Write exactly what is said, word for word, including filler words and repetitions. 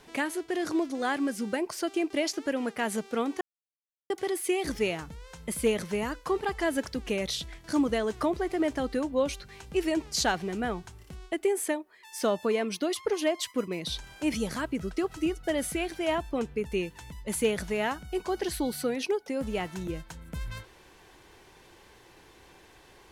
Casa para remodelar, mas o banco só te empresta para uma casa pronta? Para a C R V A. A C R V A compra a casa que tu queres, remodela completamente ao teu gosto e vende-te chave na mão. Atenção, só apoiamos dois projetos por mês. Envia rápido o teu pedido para c r v a ponto p t. A C R V A encontra soluções no teu dia-a-dia.